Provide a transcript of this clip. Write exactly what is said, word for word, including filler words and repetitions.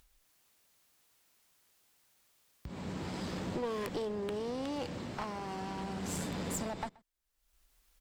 Nah ini uh, selepas